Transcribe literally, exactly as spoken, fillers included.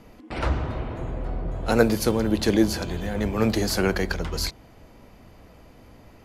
आनंदीचं मन विचलित झालेलं आहे आणि म्हणून ती हे सगळं काही करत बसली.